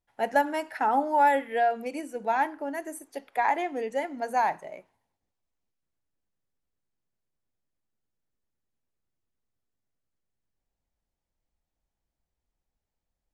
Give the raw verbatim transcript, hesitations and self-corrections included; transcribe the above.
मतलब मैं खाऊं और अ, मेरी जुबान को ना जैसे चटकारे मिल जाए, मजा आ जाए।